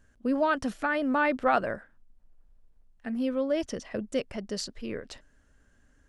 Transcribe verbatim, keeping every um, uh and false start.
We want to find my brother." And he related how Dick had disappeared.